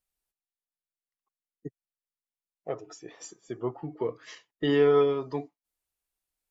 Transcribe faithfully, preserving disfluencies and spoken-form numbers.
Ah, donc c'est c'est- c'est beaucoup, quoi. Et euh, donc,